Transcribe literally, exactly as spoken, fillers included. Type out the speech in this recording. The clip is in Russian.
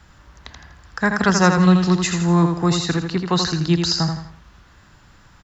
как разогнуть лучевую кость руки после гипса